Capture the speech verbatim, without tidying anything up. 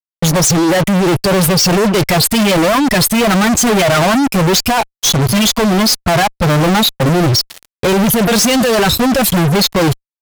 de Sanidad y directores de salud de Castilla y León, Castilla-La Mancha y Aragón, que busca soluciones comunes para problemas comunes. El vicepresidente de la Junta, Francisco